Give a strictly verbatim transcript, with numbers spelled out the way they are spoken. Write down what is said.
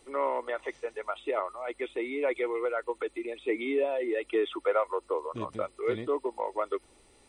no me afecten demasiado, ¿no? Hay que seguir, hay que volver a competir enseguida y hay que superarlo todo, ¿no? Tanto esto como cuando